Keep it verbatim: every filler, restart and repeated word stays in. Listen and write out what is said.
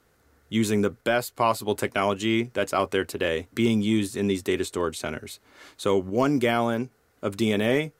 using the best possible technology that's out there today being used in these data storage centers. So one gallon of D N A